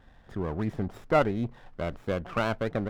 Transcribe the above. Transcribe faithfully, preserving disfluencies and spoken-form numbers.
to a recent study that said traffic in the